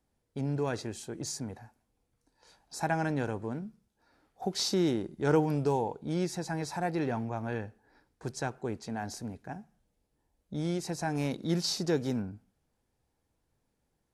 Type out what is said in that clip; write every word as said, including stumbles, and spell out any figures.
인도하실 수 있습니다. 사랑하는 여러분, 혹시 여러분도 이 세상에 사라질 영광을 붙잡고 있지는 않습니까? 이 세상의 일시적인